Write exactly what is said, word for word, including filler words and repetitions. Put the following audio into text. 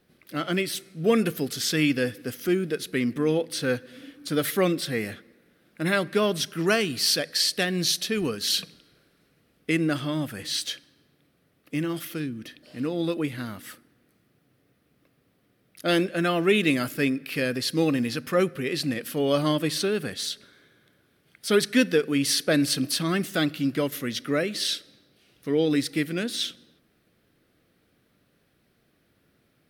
And it's wonderful to see the, the food that's been brought to, to the front here and how God's grace extends to us in the harvest, in our food, in all that we have. And, and our reading, I think, uh, this morning is appropriate, isn't it, for a harvest service. So it's good that we spend some time thanking God for his grace, for all he's given us.